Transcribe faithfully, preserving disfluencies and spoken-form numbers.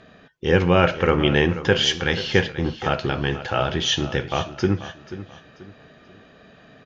Er war prominenter Sprecher in parlamentarischen Debatten.